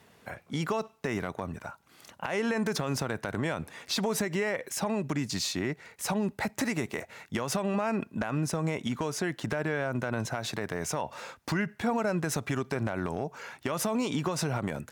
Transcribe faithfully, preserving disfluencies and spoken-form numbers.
이것데이라고 합니다. 아일랜드 전설에 따르면 십오 세기에 성 브리짓이 성 패트릭에게 여성만 남성의 이것을 기다려야 한다는 사실에 대해서 불평을 한 데서 비롯된 날로 여성이 이것을 하면